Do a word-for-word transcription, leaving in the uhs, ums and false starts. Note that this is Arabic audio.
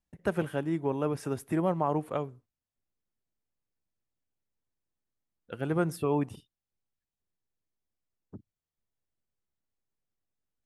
انت في الخليج والله، بس ده ستريمر معروف قوي. غالبا سعودي.